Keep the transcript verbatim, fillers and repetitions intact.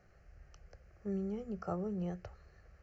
у меня никого нету